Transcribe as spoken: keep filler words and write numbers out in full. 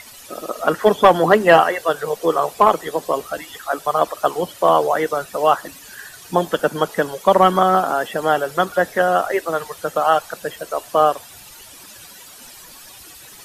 الفرصة مهيئة أيضا لهطول أمطار في غصن الخليج على المناطق الوسطى، وأيضا سواحل منطقة مكة المكرمة، شمال المملكة، أيضا المرتفعات قد تشهد أمطار